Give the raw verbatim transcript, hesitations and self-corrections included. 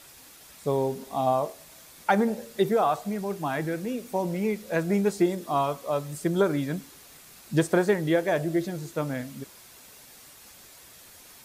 So, uh, I mean, if you ask me about my journey, for me it has been the same, uh, uh, similar reason. जिस तरह से India का education system है